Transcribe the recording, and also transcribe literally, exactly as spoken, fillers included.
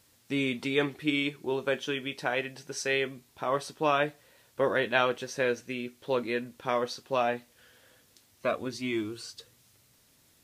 The D M P will eventually be tied into the same power supply, but right now it just has the plug-in power supply that was used.